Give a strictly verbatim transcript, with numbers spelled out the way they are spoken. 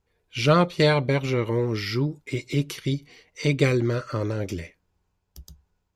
Jean-Pierre Bergeron joue et écrit également en anglais.